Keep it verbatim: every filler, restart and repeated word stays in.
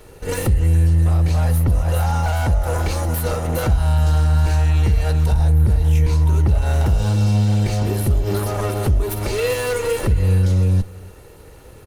Попасть туда, окунуться вдаль. Я так хочу туда. Безумно хочется быть первым.